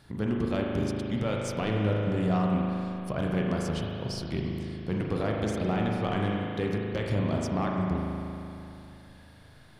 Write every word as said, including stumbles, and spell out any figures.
Wenn du bereit bist, über zweihundert Milliarden für eine Weltmeisterschaft auszugeben, wenn du bereit bist, alleine für einen David Beckham als Markenbuch